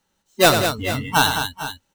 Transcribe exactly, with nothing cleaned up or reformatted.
向前看